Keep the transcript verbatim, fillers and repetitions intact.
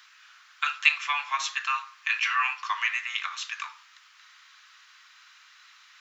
Ng Ting Fong Hospital and Jurong Community Hospital.